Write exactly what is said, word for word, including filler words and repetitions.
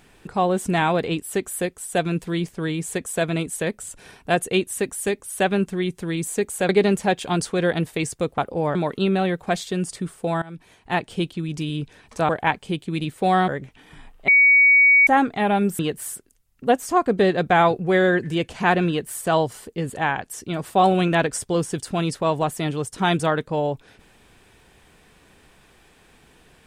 Call us now at eight six six, seven three three, six seven eight six. That's eight six six, seven three three, six seven eight six. Get in touch on Twitter and Facebook or, or email your questions to forum at k q e d dot org or at k q e d forum. Sam Adams, it's let's talk a bit about where the Academy itself is at. You know, following that explosive twenty twelve Los Angeles Times article.